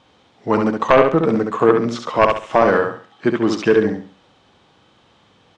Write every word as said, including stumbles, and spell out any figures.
When the carpet and the curtains caught fire, it was getting